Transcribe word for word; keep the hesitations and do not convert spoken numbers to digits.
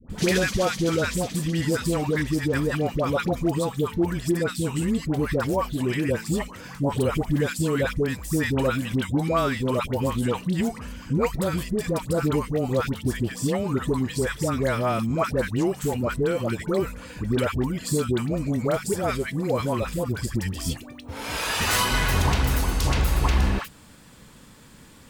Sur l'impact de la sensibilisation organisée dernièrement par la composante de police des Nations Unies pouvait avoir sur les relations entre la population et la P N C dans la ville de Goma et dans la province du Nord Kivu, notre invité tentera de répondre à toutes ces questions. Le commissaire Sangara Makadjo, formateur à l'école de la police de Mongonga, sera avec nous avant la fin de cette émission.